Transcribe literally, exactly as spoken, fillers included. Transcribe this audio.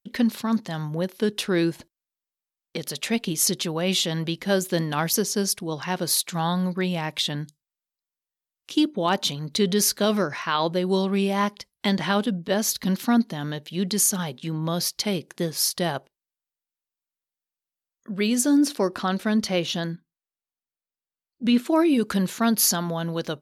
confront them with the truth. It's a tricky situation because the narcissist will have a strong reaction. Keep watching to discover how they will react and how to best confront them if you decide you must take this step. Reasons for confrontation. Before you confront someone with a